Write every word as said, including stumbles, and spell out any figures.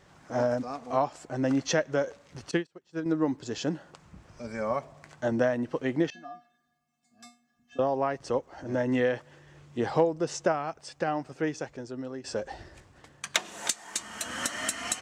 um, off, and then you check that the two switches are in the run position. There they are. And then you put the ignition on, so all light up, and then you you hold the start down for three seconds and release it.